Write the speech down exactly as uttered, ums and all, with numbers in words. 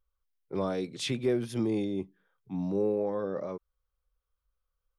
Like, she gives me more of